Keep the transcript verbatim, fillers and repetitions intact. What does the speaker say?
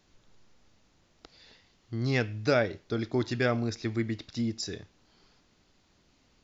нет дай только у тебя мысли выбить птицы